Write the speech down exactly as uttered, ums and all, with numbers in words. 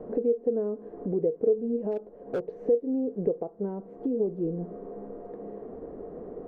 Května bude probíhat od sedmi do patnácti hodin.